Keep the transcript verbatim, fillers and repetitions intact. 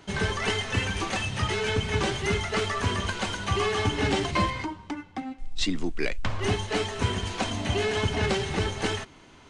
S'il vous plaît.